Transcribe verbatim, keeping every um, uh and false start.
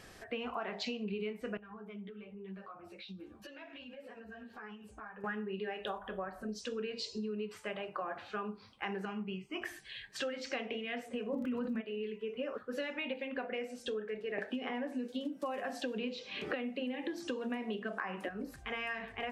हैं और अच्छे इंग्रेडिएंट्स से बना हो, then do let me know in the comment section below. So in my previous Amazon finds part one video, I talked about some storage units that I got from Amazon Basics. Storage containers थे वो cloth material के थे, उसमें मैं अपने different कपड़े ऐसे store करके रखती हूँ. And I was looking for a storage container to store my makeup items, and I and I